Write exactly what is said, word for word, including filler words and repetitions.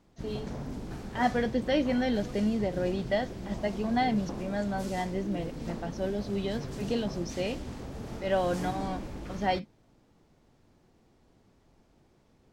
Sí. Ah, pero te estaba diciendo de los tenis de rueditas, hasta que una de mis primas más grandes me, me pasó los suyos, fue que los usé, pero no, o sea,